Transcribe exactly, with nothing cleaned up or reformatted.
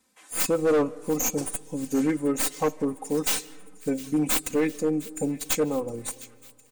Several portions of the river's upper course have been straightened and channelized.